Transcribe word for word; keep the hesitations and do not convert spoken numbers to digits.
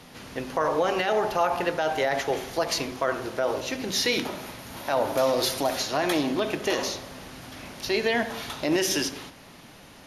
In part one, now we're talking about the actual flexing part of the bellows. You can see how a bellows flexes. I mean, look at this. See there? And this is